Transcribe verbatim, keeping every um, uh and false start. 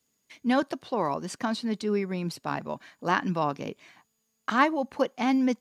Note the plural. This comes from the Douay-Rheims Bible, Latin Vulgate. I will put enmity